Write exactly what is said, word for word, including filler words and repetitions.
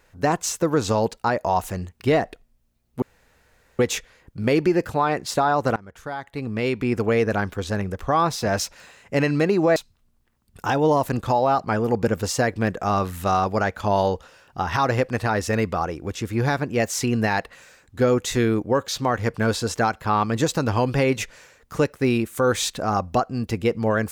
That's the result I often get, which may be the client style that I'm attracting, may be the way that I'm presenting the process. And in many ways, I will often call out my little bit of a segment of uh, what I call uh, How to Hypnotize Anybody, which if you haven't yet seen that, go to work smart hypnosis dot com and just on the homepage, click the first uh, button to get more information.